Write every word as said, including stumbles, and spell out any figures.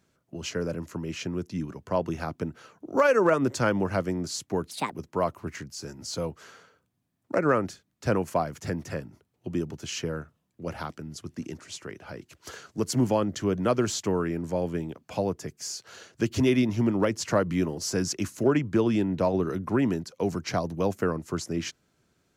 We'll share that information with you. It'll probably happen right around the time we're having the sports chat with Brock Richardson. So right around ten oh five, ten ten, we'll be able to share what happens with the interest rate hike. Let's move on to another story involving politics. The Canadian Human Rights Tribunal says a forty billion dollars agreement over child welfare on First Nations